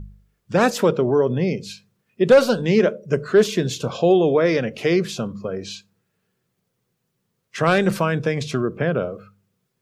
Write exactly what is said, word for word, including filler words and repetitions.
That's what the world needs. It doesn't need the Christians to hole away in a cave someplace, trying to find things to repent of.